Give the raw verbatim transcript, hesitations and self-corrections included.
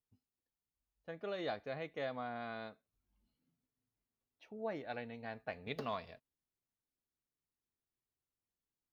ฉันก็เลยอยากจะให้แกมาช่วยอะไรในงานแต่งนิดหน่อยอะ